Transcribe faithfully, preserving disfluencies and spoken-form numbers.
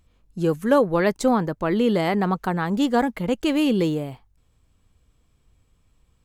எவ்ளோ உழைச்சும் அந்த பள்ளில நமக்கான அங்கீகாரம் கிடைக்கவே இல்லையே.